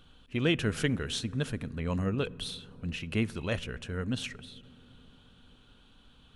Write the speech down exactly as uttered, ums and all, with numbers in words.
He laid her finger significantly on her lips when she gave the letter to her mistress.